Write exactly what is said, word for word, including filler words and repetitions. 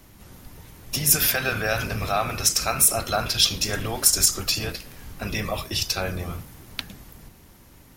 Diese Fälle werden im Rahmen des transatlantischen Dialogs diskutiert, an dem auch ich teilnehme.